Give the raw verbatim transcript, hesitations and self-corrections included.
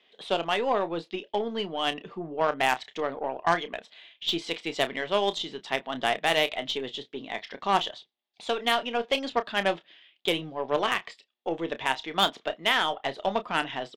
Sotomayor was the only one who wore a mask during oral arguments. She's sixty-seven years old, she's a type one diabetic, and she was just being extra cautious. So now, you know, things were kind of getting more relaxed over the past few months. But now, as Omicron has